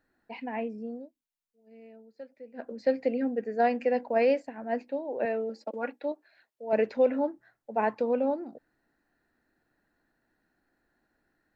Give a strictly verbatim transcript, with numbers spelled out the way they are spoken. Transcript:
إحنا عايزينه، ووصلت ل وصلت ليهم بdesign كده كويس عملته آآ وصورته ووريته لهم وبعته لهم.